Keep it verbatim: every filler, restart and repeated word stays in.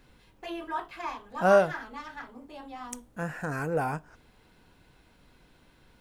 เตรียมรถแข่งแล้วอาหารอาหารมึงเตรียมยังอาหารเหรอ